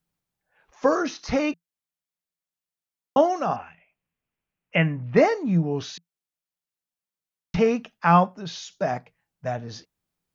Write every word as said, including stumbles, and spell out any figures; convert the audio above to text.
First take your own eye, and then you will see, take out the speck that is